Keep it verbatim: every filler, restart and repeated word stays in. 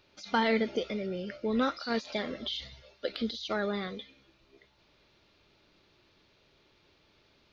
fired at the enemy will not cause damage, but can destroy land.